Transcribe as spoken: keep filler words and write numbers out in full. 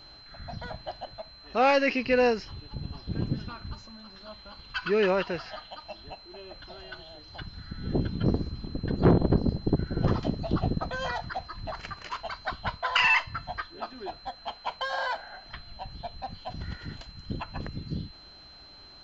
Haydi kekeraz. Yo yo aytasiz.